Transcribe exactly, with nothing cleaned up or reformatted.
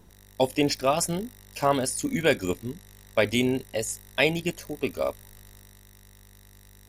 Auf den Straßen kam es zu Übergriffen, bei denen es einige Tote gab.